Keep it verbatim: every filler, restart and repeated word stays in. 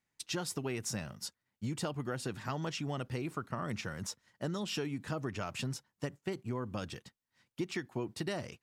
It's just the way it sounds. You tell Progressive how much you want to pay for car insurance, and they'll show you coverage options that fit your budget. Get your quote today